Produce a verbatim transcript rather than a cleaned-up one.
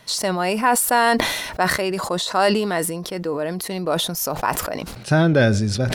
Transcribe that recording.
اجتماعی هستن و خیلی خوشحالیم از اینکه دوباره میتونیم باشون صحبت کنیم. ترنده عزیز، وقتی